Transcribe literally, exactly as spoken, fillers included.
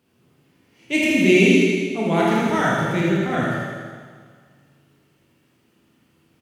It can be a walk in the park, a favorite park.